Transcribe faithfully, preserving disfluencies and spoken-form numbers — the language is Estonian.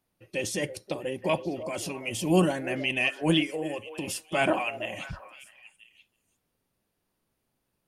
Sektori kogukasumi suurenemine oli ootuspärane.